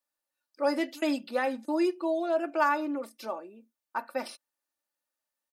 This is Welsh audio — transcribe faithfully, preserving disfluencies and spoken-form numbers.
Roedd y dreigiau ddwy gôl ar y blaen wrth droi, ac felly